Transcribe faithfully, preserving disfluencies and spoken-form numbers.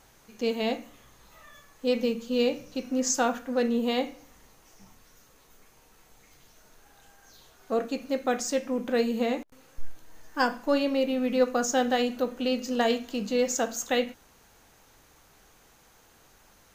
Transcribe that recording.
देखते हैं। ये देखिए कितनी सॉफ्ट बनी है और कितने पट से टूट रही है। आपको ये मेरी वीडियो पसंद आई तो प्लीज़ लाइक कीजिए, सब्सक्राइब